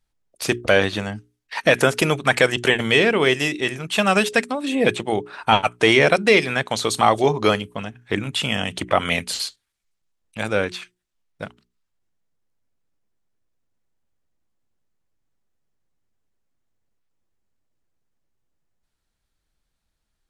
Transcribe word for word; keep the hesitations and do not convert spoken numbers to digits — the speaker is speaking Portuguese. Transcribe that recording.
Se perde, né? É, tanto que no, naquele primeiro, ele, ele não tinha nada de tecnologia. Tipo, a teia era dele, né? Como se fosse algo orgânico, né? Ele não tinha equipamentos. Verdade. É.